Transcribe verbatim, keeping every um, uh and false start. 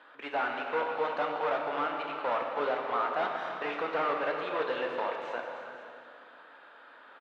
britannico conta ancora comandi di corpo d'armata per il controllo operativo delle forze.